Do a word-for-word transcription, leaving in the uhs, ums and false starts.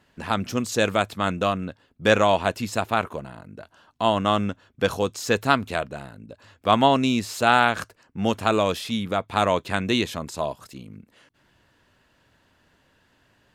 همچون ثروتمندان به راحتی سفر کنند. آنان به خود ستم کردند و ما نیز سخت متلاشی و پراکندهشان ساختیم.